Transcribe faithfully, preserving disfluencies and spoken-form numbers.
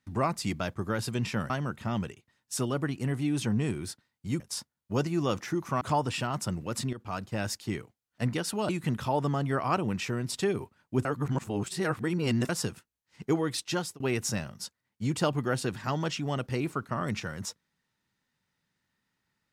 Brought to you by Progressive Insurance. Crime or comedy, celebrity interviews or news, you whether you love true crime, call the shots on what's in your podcast queue. And guess what? You can call them on your auto insurance too with our Progressive. It works just the way it sounds. You tell Progressive how much you want to pay for car insurance,